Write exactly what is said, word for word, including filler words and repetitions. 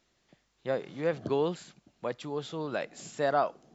yeah, you have goals but you also like set out